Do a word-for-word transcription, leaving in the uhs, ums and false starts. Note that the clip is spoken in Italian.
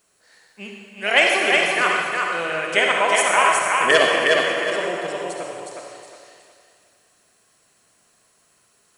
Renzo Medina, eh, che è una cosa strana, è vero, è vero, è molto molto